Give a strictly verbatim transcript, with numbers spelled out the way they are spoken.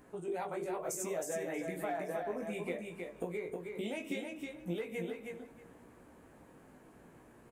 हाँ भाई चलो अस्सी आ जाए, नाइन्टी फाइव आ जाए तो ठीक है, ओके ओके। लेकिन लेकिन लेकिन